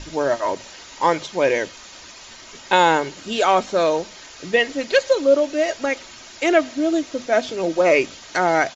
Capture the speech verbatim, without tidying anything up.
world on Twitter. Um, he also vented just a little bit, like in a really professional way, uh,